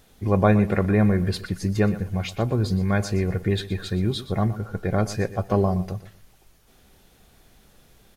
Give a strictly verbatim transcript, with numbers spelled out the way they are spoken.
Глобальной проблемой в беспрецедентных масштабах занимается Европейский союз в рамках операции «Аталанта».